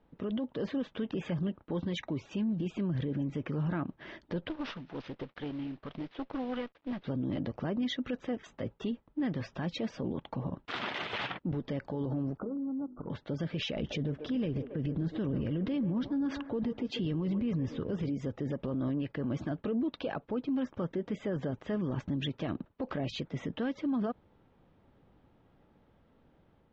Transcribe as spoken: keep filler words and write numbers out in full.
Продукт зростуть і сягнуть позначку сім-вісім гривень за кілограм. До того ж, ввозити в країну імпортний цукор уряд не планує. Докладніше про це в статті «Недостача солодкого». Бути екологом в Україні не просто. Захищаючи довкілля і відповідно здоров'я людей, можна нашкодити чиємусь бізнесу, зрізати заплановані кимось надприбутки, а потім розплатитися за це власним життям. Покращити ситуацію могла